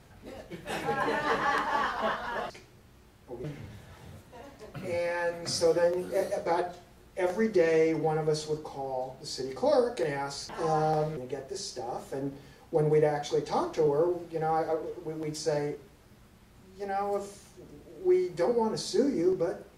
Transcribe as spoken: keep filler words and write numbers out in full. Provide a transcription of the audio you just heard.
And so then about every day, one of us would call the city clerk and ask um, to get this stuff. And when we'd actually talk to her, you know, I, I, we'd say, you know, if we don't want to sue you, but